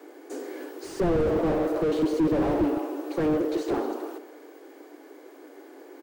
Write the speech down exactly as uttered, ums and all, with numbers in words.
So, uh, of course, you see that I'll be playing it just on